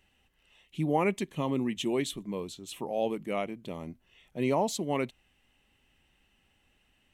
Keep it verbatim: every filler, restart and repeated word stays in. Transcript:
He wanted to come and rejoice with Moses for all that God had done, and he also wanted